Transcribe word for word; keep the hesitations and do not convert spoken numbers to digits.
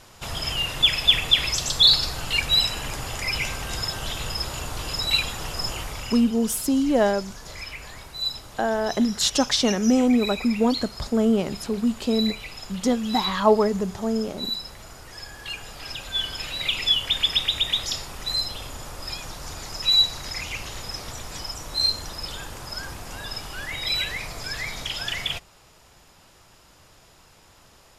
We will see a, uh, an instruction, a manual, like we want the plan so we can devour the plan.